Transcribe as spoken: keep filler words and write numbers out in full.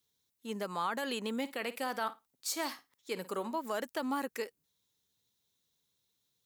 இந்த மாடல் இனிமே கிடைக்காதான். ச்சே, எனக்கு ரொம்ப வருத்தமா இருக்கு.